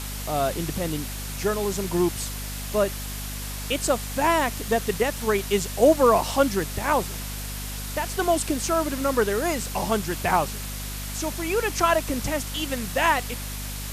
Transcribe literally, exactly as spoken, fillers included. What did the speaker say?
uh, independent journalism groups, but it's a fact that the death rate is over one hundred thousand. That's the most conservative number there is, one hundred thousand. So for you to try to contest even that, it